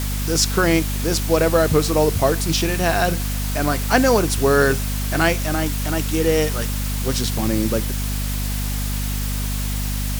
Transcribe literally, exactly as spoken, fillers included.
this crank, this whatever, I posted all the parts and shit it had, and like I know what it's worth, and I and I and I get it, like, which is funny, like